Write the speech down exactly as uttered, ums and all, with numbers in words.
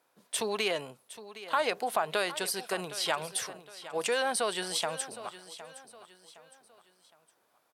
初恋，初恋，他也不反对，就是跟你相处。我觉得那时候就是相处嘛。